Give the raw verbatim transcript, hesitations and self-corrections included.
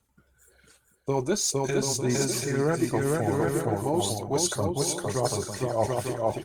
So this, so this is, is theoretical form for most Wisconsin drop of the